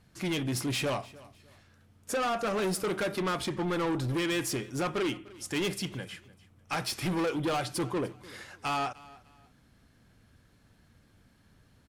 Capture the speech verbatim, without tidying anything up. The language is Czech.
někdy slyšela. Celá tahle historka ti má připomenout dvě věci. Za prvý, stejně chcípneš. Ať ty vole uděláš cokoliv. A